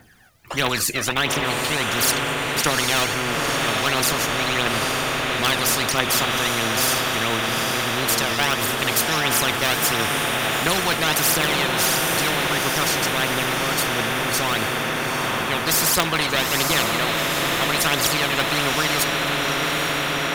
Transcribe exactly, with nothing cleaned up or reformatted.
you know, as, as a nineteen-year-old kid just starting out who uh, went on social media and mindlessly typed something as, you know, you need to have an experience like that to know what not to say and deal with repercussions of writing any words and then moves on. You know, this is somebody that, and again, you know, how many times he ended up being a radio